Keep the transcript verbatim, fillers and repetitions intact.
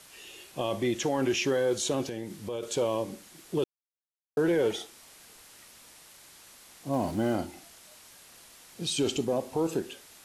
uh, be torn to shreds, something. But um, let's, there it is. Oh man, it's just about perfect.